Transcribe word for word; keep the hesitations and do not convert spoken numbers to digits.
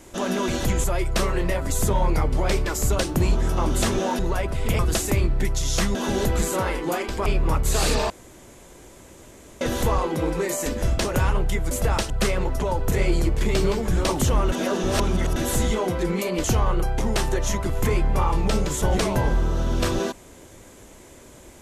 I know you use I ain't learning every song I write. Now suddenly I'm too long like ain't the same bitches you cool, cause I ain't like, but ain't my type. Follow and listen, but I don't give a stop a damn about their opinion. I'm trying to L on your C O dominion, trying to prove that you can fake my moves, homie.